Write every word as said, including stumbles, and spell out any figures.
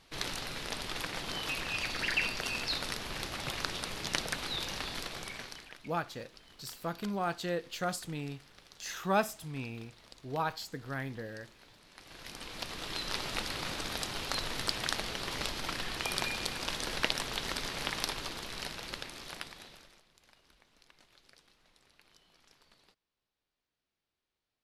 Watch it. Just fucking watch it. Trust me. Trust me. Watch the grinder.